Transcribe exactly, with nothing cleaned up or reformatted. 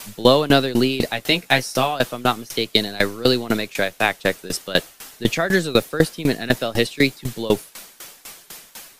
blow another lead. I think I saw, if I'm not mistaken, and I really want to make sure I fact check this, but the Chargers are the first team in N F L history to blow